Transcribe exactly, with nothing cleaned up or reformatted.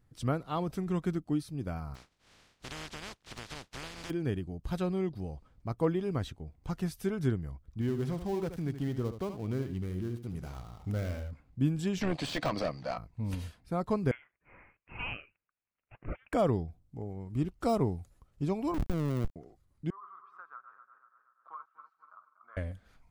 하지만 아무튼 그렇게 듣고 있습니다. 를 내리고 파전을 구워 막걸리를 마시고 팟캐스트를 들으며 뉴욕에서 서울 같은 느낌이 들었던 오늘 이메일을 씁니다. 네. 민지 슈미트 씨 감사합니다. 음. 생각컨대 가루, 뭐 밀가루 이 정도는 뉴욕에서 비싸지 않게 구할 수 있습니다. 네.